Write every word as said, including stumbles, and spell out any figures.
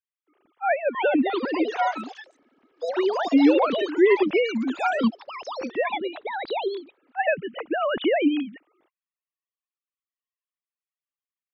Do you want to create a game, guys? Exactly. I have the technology I need.